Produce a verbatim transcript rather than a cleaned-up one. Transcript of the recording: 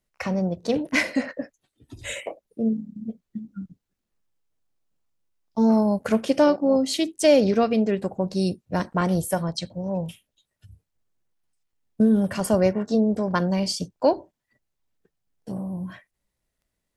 가는 느낌? 음, 어, 그렇기도 하고, 실제 유럽인들도 거기 마- 많이 있어가지고, 음, 가서 외국인도 만날 수 있고, 또